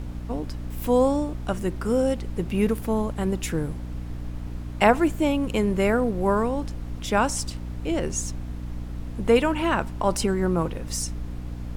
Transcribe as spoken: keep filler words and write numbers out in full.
world full of the good, the beautiful, and the true. Everything in their world just is. They don't have ulterior motives.